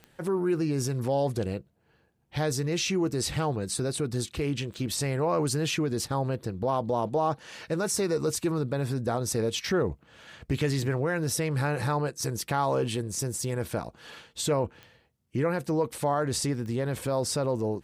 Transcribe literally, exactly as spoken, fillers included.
Whoever really is involved in it has an issue with his helmet. So that's what this Cajun keeps saying. Oh, it was an issue with his helmet and blah, blah, blah. And let's say that, let's give him the benefit of the doubt and say that's true because he's been wearing the same helmet since college and since the N F L. So you don't have to look far to see that the N F L settled